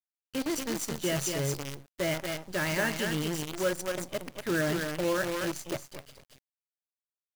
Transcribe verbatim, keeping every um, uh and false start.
It has been suggested that Diogenes was an Epicurean or a skeptic.